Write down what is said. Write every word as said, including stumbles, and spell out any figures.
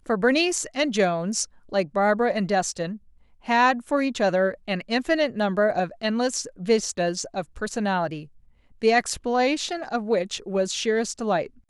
For Bernice and Jones, like Barbara and Destin, had for each other an infinite number of endless vistas of personality, the exploration of which was sheerest delight.